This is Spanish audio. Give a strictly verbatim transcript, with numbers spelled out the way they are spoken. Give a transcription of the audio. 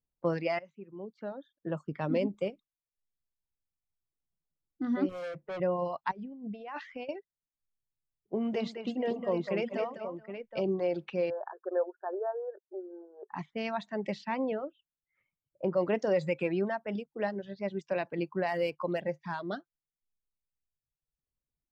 Podría decir muchos, lógicamente, uh-huh. eh, pero hay un viaje, un destino, un destino en concreto, concreto, concreto en el que, al que me gustaría ir y hace bastantes años, en concreto desde que vi una película, no sé si has visto la película de Come, Reza, Ama.